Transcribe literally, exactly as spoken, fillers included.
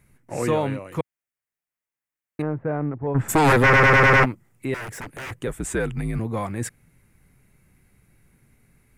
oj, som oj, oj. Sen på fyra Ericsson ökar försäljningen organiskt.